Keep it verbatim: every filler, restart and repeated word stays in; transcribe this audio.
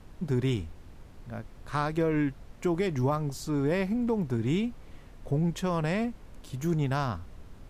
행동들이, 그러니까 가결 쪽의 뉘앙스의 행동들이 공천의 기준이나